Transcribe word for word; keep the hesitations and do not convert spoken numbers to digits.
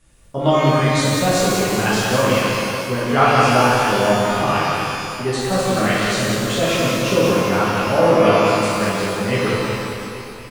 Among the Greek successors of Macedonia, when Iacchus died for a long time, it is customary to send a procession of children round all the wells and springs of the neighborhood.